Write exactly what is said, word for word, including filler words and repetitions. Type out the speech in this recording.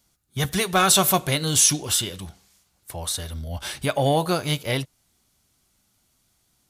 Jeg blev bare så forbandet sur, ser du, fortsatte mor. Jeg orker ikke alt.